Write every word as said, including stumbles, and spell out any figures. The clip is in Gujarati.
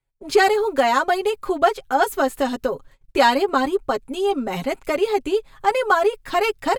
જ્યારે હું ગયા મહિને ખૂબ જ અસ્વસ્થ હતો ત્યારે મારી પત્નીએ મહેનત કરી હતી અને મારી ખરેખર